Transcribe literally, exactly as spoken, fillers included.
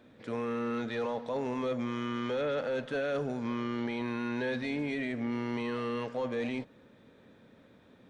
تنذر قوما ما أتاهم من نذير من قبلك